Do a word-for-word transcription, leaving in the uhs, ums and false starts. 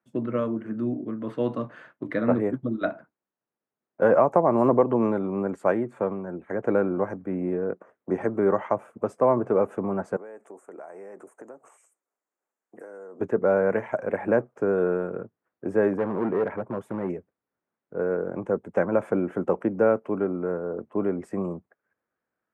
الخُضرة والهدوء والبساطة والكلام ده كلّه صحيح. والّا لأ؟ آآ آه طبعًا، وأنا برضه من ال من الصعيد، فمن الحاجات اللي الواحد بي بيحب يروحها ف بس طبعًا بتبقى في مناسبات وفي الأعياد وفي كده. آآ بتبقى رح رحلات زي زي ما نقول إيه، رحلات موسمية. آآ أنت بتعملها في ال في التوقيت ده طول ال طول السنين.